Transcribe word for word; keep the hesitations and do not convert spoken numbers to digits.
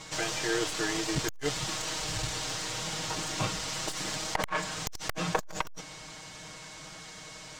bench here is very easy to do.